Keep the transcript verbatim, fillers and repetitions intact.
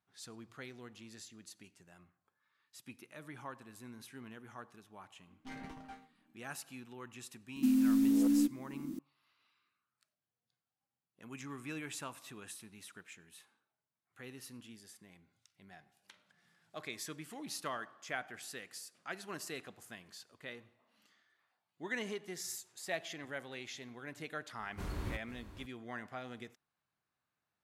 So we pray, Lord Jesus, you would speak to them. Speak to every heart that is in this room and every heart that is watching. We ask you, Lord, just to be in our midst this morning. And would you reveal yourself to us through these scriptures? Pray this in Jesus' name. Amen. Okay, so before we start chapter six, I just want to say a couple things, okay? We're going to hit this section of Revelation. We're going to take our time, okay? I'm going to give you a warning. We're probably going to get